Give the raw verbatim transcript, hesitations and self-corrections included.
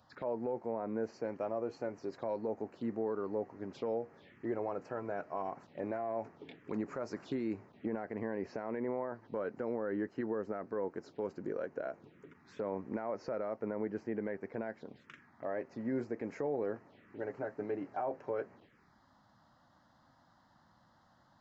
It's called local on this synth. On other synths, it's called local keyboard or local control. You're going to want to turn that off. And now, when you press a key, you're not going to hear any sound anymore. But don't worry, your keyboard's not broke. It's supposed to be like that. So now it's set up, and then we just need to make the connections. All right, to use the controller, we're going to connect the MIDI output